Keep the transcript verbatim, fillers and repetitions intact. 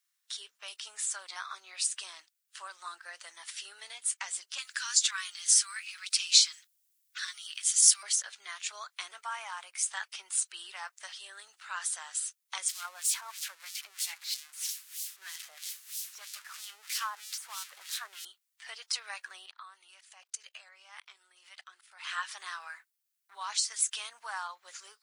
Keep baking soda on your skin for longer than a few minutes as it can cause dryness or irritation. Honey is a source of natural antibiotics that can speed up the healing process, as well as help prevent infections. Method: dip a clean cotton swab in honey, put it directly on the affected area and leave it on for half an hour. Wash the skin well with lukewarm